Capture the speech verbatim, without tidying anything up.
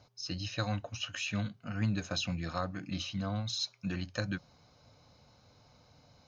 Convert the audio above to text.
Ces différentes constructions ruinent de façon durable les finances de l'État de Bangladesh.